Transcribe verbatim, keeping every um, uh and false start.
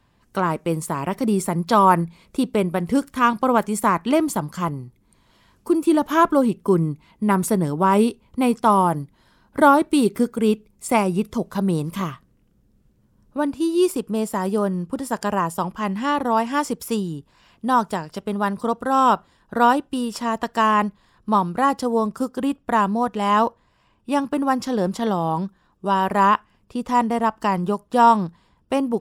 กลายเป็นสารคดีสัญจรที่เป็นบันทึกทางประวัติศาสตร์เล่มสำคัญคุณธีรภาพโลหิตกุลนำเสนอไว้ในตอนร้อยปีคึกฤทธิ์แซยิดถกเขมรค่ะวันที่ยี่สิบเมษายนพุทธศักราชสองพันห้าร้อยห้าสิบสี่นอกจากจะเป็นวันครบรอบร้อยปีชาตการหม่อมราชวงศ์คึกฤทธิ์ปราโมทย์แล้วยังเป็นวันเฉลิมฉลองวาระที่ท่านได้รับการยกย่องเป็นบุค